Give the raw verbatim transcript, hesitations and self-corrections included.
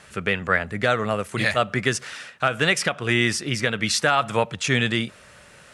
for Ben Brown to go to another footy yeah. club because over the next couple of years he's going to be starved of opportunity.